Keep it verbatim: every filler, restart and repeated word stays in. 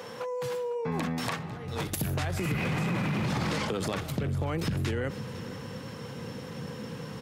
Prices of Bitcoin. So there's like Bitcoin, Ethereum.